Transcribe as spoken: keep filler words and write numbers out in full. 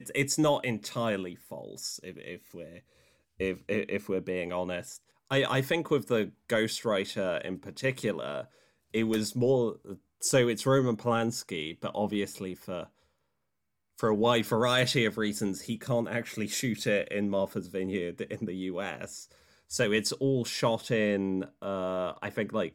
it's not entirely false if if we're if if we're being honest. I, I think with the ghostwriter in particular, it was more so it's Roman Polanski, but obviously for for a wide variety of reasons, he can't actually shoot it in Martha's Vineyard in the U S. So it's all shot in, uh, I think, like